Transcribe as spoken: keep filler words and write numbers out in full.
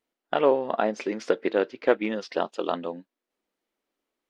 Hallo, eins links, der Peter, die Kabine ist klar zur Landung.